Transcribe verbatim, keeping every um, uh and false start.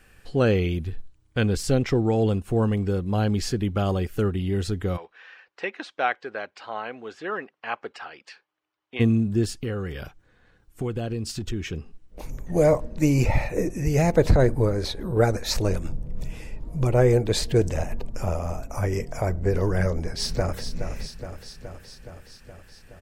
played an essential role in forming the Miami City Ballet thirty years ago. Take us back to that time. Was there an appetite in this area for that institution? Well, the the appetite was rather slim, but I understood that. Uh, I I've been around this stuff, stuff, stuff, stuff, stuff, stuff, stuff.